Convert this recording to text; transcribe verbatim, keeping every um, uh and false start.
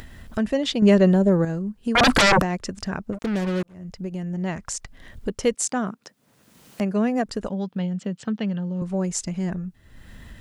On finishing yet another row, he would go back to the top of the meadow again to begin the next, but Tit stopped, and going up to the old man said something in a low voice to him.